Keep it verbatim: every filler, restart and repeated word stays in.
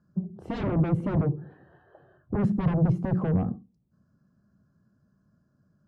cijelu besedu usporedbi stihova.